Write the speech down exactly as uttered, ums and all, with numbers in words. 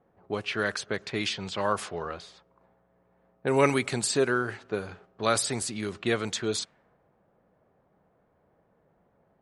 what your expectations are for us. And when we consider the blessings that you have given to us,